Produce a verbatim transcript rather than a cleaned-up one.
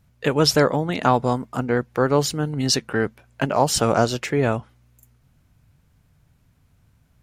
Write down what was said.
It was their only album under Bertelsmann Music Group, and also as a trio.